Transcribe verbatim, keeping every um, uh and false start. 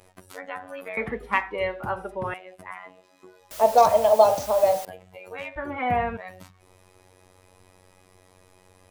we're definitely very protective of the boys, and I've gotten a lot of comments like, stay away from him, and